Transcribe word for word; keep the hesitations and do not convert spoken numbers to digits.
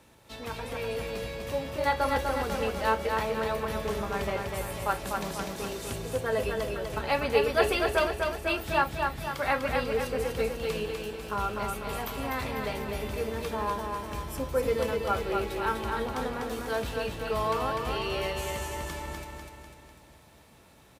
Na kasi kung tinatamad mo mag-makeup, ayaw mo yung mga mga red spot mo sa face, ito talaga yung pang everyday. Ito safe, safe, safe shop for everyday use kasi thirty um, S P F niya, and then yun na siya. Super ganda ng coverage. Ang ano ko naman dito, shade ko is